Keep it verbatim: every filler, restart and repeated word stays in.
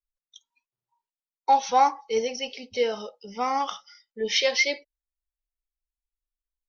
Enfin, les exécuteurs vinrent le chercher